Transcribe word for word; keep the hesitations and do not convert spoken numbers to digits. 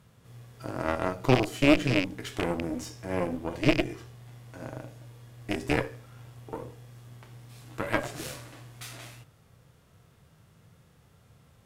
uh, cold fusion experiments and what he did uh, is there, or perhaps there.